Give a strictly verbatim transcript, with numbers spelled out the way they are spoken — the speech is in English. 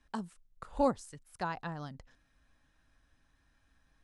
Of course it's Sky Island.